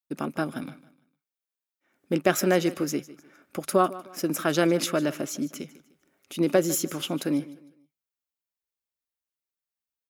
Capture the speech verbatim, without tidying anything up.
ne parle pas vraiment. Mais le personnage est posé. Pour toi, ce ne sera jamais le choix de la facilité. Tu n'es pas ici pour chantonner.